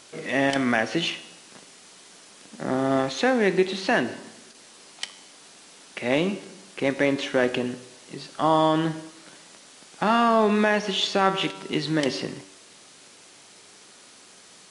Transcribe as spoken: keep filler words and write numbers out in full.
a message. Uh, so we're good to send. Okay, campaign tracking is on. Oh, message subject is missing.